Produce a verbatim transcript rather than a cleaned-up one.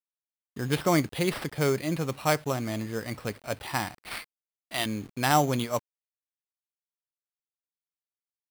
you're just going to paste the code into the pipeline manager and click attach. And now when you